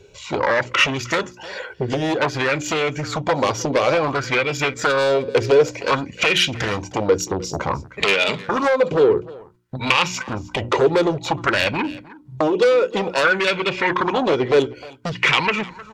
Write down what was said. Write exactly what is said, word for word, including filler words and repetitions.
aufgeschustert, wie als wären es äh, die Supermassenware und als wäre das jetzt äh, als wäre das ein Fashion-Trend, den man jetzt nutzen kann. Ja. Monopol. Masken gekommen, um zu bleiben, oder in einem Jahr wieder vollkommen unnötig, weil ich kann mir schon